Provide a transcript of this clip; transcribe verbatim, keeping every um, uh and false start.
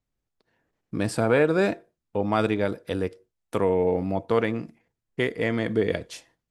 Mesa Verde o Madrigal Electromotor en G M B H.